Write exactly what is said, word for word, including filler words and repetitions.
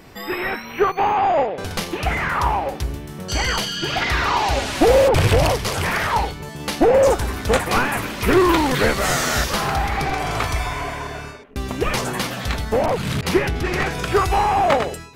The extra ball! Now! Now! Now! Ooh, ooh, now! Ooh, Flash two River! Yes! Oh, get the extra ball!